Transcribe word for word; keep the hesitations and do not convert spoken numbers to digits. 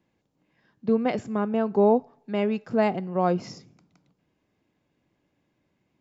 Dumex Mamil Gold Marie Claire and Royce